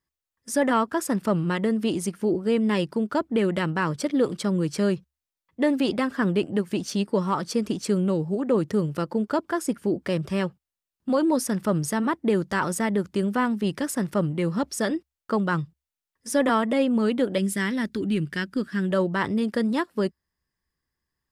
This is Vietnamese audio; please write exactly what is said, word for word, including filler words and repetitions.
Do đó các sản phẩm mà đơn vị dịch vụ game này cung cấp đều đảm bảo chất lượng cho người chơi. Đơn vị đang khẳng định được vị trí của họ trên thị trường nổ hũ đổi thưởng và cung cấp các dịch vụ kèm theo. Mỗi một sản phẩm ra mắt đều tạo ra được tiếng vang vì các sản phẩm đều hấp dẫn, công bằng. Do đó đây mới được đánh giá là tụ điểm cá cược hàng đầu bạn nên cân nhắc với